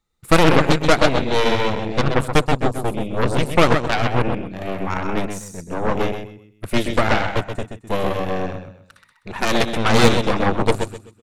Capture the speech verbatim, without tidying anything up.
الفرق الوحيد بقى اللي اللي انا بفتقده في الوظيفه هو التعامل آه، مع الناس، اللي هو ايه، مفيش بقى حته آه، الحياه الاجتماعيه اللي بتبقى موجوده في